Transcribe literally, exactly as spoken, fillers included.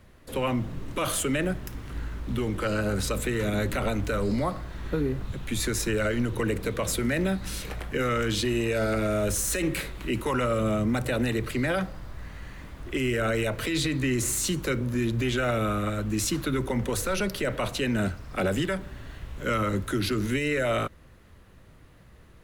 Restaurant par semaine, donc euh, ça fait euh, quarante au mois, okay. Puisque c'est euh, une collecte par semaine. Euh, j'ai euh, cinq écoles euh, maternelles et primaires. Et, euh, et après, j'ai des sites, d- déjà des sites de compostage qui appartiennent à la ville, euh, que je vais... Euh,